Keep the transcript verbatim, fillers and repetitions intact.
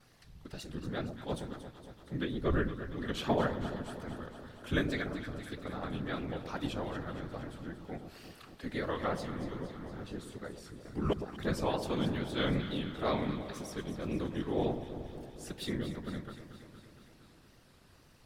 다시 누르면 꺼져. 근데 이거를 우리가 샤워를 하면 수 있는 거예요. 클렌징 같은 거 할 수 있거나 아니면 뭐 바디 샤워를 하면서 할 수도 있고 되게 여러 가지 용도로 하실 수가 있습니다. 물론 그래서 저는 요즘 이 브라운 에스에스리 면도기로 습식 면도 보는 거예요.